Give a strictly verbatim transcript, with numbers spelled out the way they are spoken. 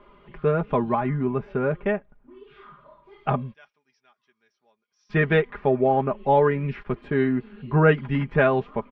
there for Ryula Circuit. Um, Definitely snatching this one. Civic for one, Orange for two. Great details for